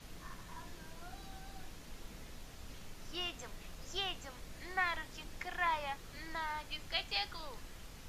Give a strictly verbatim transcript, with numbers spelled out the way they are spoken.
Едем, едем на руки края на дискотеку.